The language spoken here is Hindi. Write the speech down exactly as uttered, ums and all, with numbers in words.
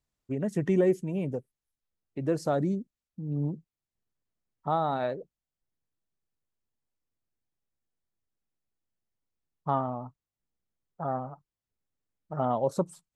ये ना सिटी लाइफ नहीं है इधर, इधर सारी हम्म, हाँ हाँ हाँ हाँ, और सब